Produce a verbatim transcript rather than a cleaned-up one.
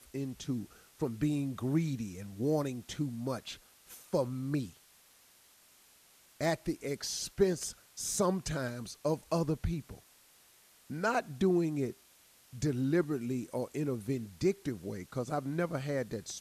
into from being greedy and wanting too much for me at the expense sometimes of other people. Not doing it deliberately or in a vindictive way, because I've never had that